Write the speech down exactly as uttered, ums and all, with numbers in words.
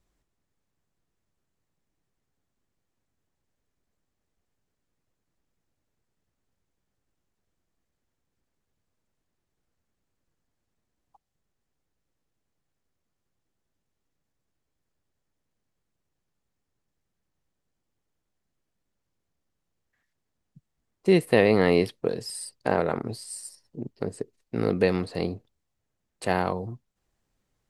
Sí, está bien, ahí después hablamos. Entonces, nos vemos ahí. Chao.